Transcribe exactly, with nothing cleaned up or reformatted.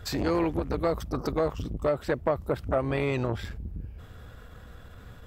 joulukuuta kaksituhattakaksikymmentäkaksi ja pakkaspäivä miinus